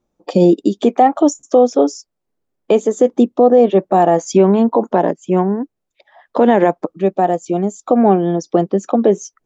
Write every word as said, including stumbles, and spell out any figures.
Ok, ¿y qué tan costosos es ese tipo de reparación en comparación con las rap- reparaciones como en los puentes conven-